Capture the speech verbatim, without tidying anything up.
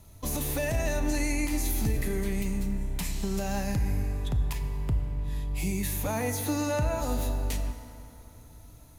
The family's flickering light. He fights for love.